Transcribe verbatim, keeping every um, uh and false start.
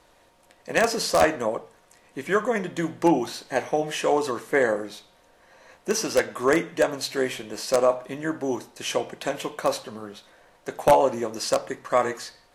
And as a side note, if you're going to do booths at home shows or fairs, this is a great demonstration to set up in your booth to show potential customers the quality of the septic products